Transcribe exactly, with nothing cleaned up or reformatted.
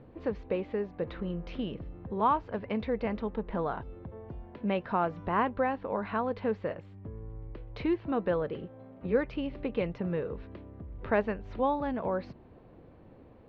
of spaces between teeth, loss of interdental papilla, may cause bad breath or halitosis. Tooth mobility. Your teeth begin to move. Present swollen or